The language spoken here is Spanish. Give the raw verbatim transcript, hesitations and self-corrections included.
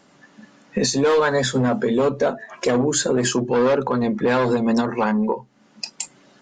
Slogan es una pelota que abusa de su poder con empleados de menor rango.